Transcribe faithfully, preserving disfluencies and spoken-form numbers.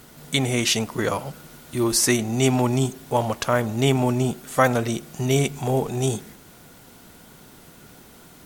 In Haitian Creole, you will say nemoni one more time, nemoni. Finally, nemoni.